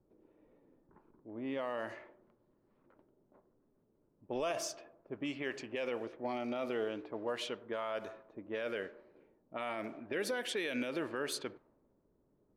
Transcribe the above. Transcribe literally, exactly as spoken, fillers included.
We are blessed to be here together with one another and to worship God together. Um, there's actually another verse to